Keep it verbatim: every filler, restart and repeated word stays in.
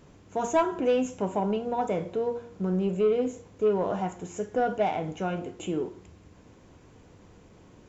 For some planes performing more than two maneuvers, they will have to circle back and join the queue.